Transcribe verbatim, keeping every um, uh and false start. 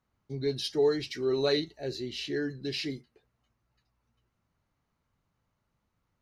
Some good stories to relate as he sheared the sheep.